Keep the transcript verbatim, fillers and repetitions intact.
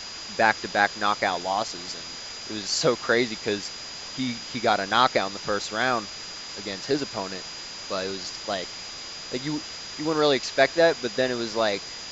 back-to-back knockout losses, and it was so crazy because he he got a knockout in the first round against his opponent, but it was like like you you wouldn't really expect that, but then it was like